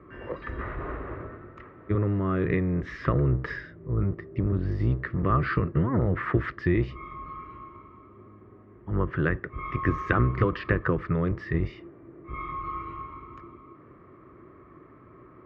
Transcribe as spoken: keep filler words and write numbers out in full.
Hier nochmal in Sound und die Musik war schon oh, fünfzig. Machen wir vielleicht die Gesamtlautstärke auf neunzig.